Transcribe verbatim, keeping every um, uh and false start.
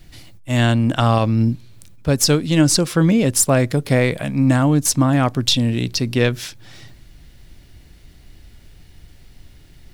And, um, but so, you know, so for me, it's like, okay, now it's my opportunity to give